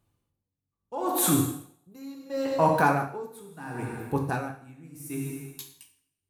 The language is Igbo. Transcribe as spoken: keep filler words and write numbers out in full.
Otu n'ime ọkara otu narị pụtara iri ise.